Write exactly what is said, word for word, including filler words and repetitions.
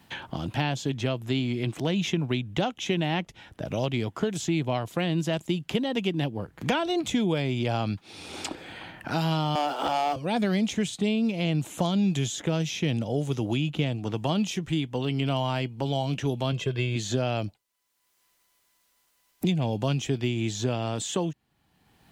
on passage of the Inflation Reduction Act, that audio courtesy of our friends at the Connecticut Network. Got into a um, uh, uh, rather interesting and fun discussion over the weekend with a bunch of people, and, you know, I belong to a bunch of these, uh, you know, a bunch of these uh, social